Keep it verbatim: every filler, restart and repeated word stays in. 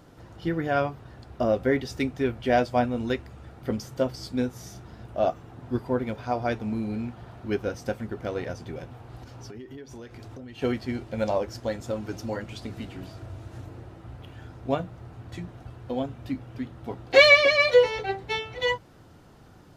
Here we have a very distinctive jazz violin lick from Stuff Smith's uh, recording of How High the Moon with uh, Stefan Grappelli as a duet. So here, here's the lick. Let me show you two, and then I'll explain some of its more interesting features. One, two, one, two, three, four.